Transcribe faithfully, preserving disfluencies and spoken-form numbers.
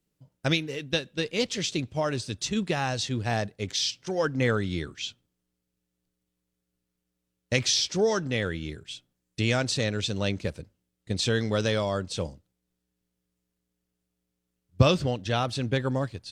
I mean, the, the interesting part is the two guys who had extraordinary years. Extraordinary years. Deion Sanders and Lane Kiffin, considering where they are and so on. Both want jobs in bigger markets.